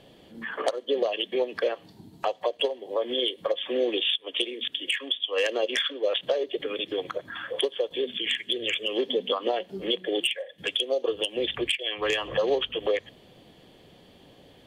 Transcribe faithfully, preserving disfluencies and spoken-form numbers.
родила ребенка, а потом в ней проснулись материнские чувства, и она решила оставить этого ребенка, то соответствующую денежную выплату она не получает. Таким образом, мы исключаем вариант того, чтобы